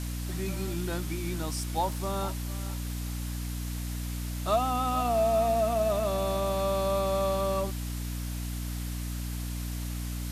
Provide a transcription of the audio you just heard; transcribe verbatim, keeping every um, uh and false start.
الذين اصطفى آه